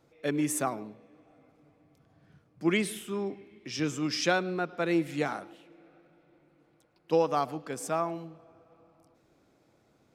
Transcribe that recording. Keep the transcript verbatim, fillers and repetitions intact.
a missão. Por isso, Jesus chama para enviar toda a vocação